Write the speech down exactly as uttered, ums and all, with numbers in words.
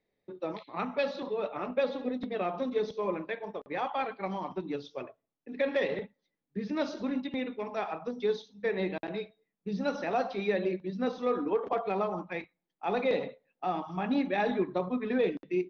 చెప్తాను. ఆన్పేస్ ఆన్పేస్ గురించి మీరు అర్థం చేసుకోవాలంటే కొంత వ్యాపార క్రమం అర్థం చేసుకోవాలి. ఎందుకంటే బిజినెస్ గురించి మీరు కొంత అర్థం చేసుకుంటేనే కానీ బిజినెస్ ఎలా చేయాలి, బిజినెస్ లో లోటుపాట్లు ఎలా ఉంటాయి, అలాగే మనీ వాల్యూ డబ్బు విలువ ఏంటి,